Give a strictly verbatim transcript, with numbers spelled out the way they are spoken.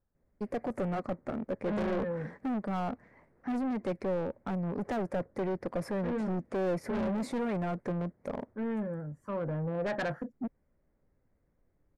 聞いたことなかったんだけど、うん、なんか初めて今日あの歌歌ってるとかそういうの聞いて、うん、すごい面白いなって思った。うん、そうだね。だからふ